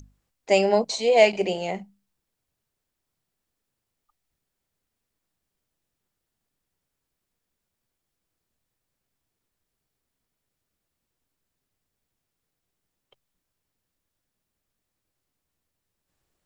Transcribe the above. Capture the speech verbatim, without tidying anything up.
Tem um monte de regrinha.